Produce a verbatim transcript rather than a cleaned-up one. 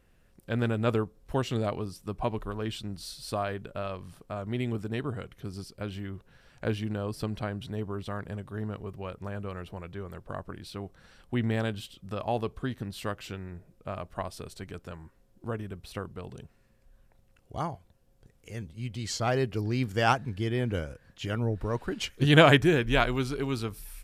And then another portion of that was the public relations side of uh, meeting with the neighborhood, because as you as you know, sometimes neighbors aren't in agreement with what landowners want to do on their property. So we managed the all the pre-construction uh, process to get them ready to start building. Wow. And you decided to leave that and get into general brokerage? You know, I did. Yeah, it was it was a